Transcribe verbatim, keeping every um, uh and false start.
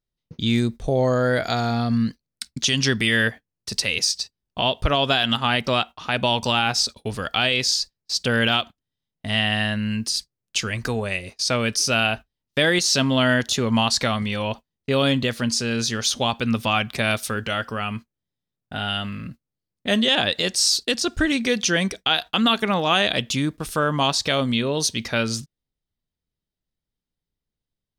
You pour um, ginger beer to taste. All put all that in a high gla- highball glass over ice. Stir it up and drink away. So it's uh, very similar to a Moscow Mule. The only difference is you're swapping the vodka for dark rum. Um, and yeah, it's it's a pretty good drink. I, I'm not going to lie, I do prefer Moscow Mules because